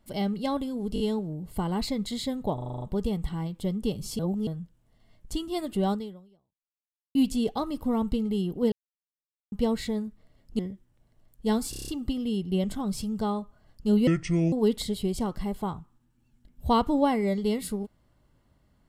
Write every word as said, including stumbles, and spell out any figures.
F M 一零五点五 法拉盛之声广播电台整点新闻。今天的主要内容有：预计 Omicron 病例未来飙升，阳性病例连创新高，纽约州维持学校开放，华埠外人联署